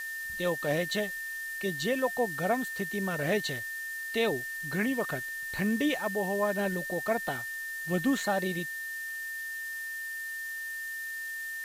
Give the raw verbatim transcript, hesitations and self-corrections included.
તેઓ કહે છે કે જે લોકો ગરમ સ્થિતિમાં રહે છે તેઓ ઘણી વખત ઠંડી આબોહવાના લોકો કરતાં વધુ સારી રીતે